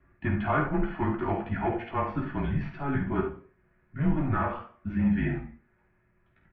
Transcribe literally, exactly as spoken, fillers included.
Dem Talgrund folgte auch die Hauptstraße von Liestal über Büren nach Seewen.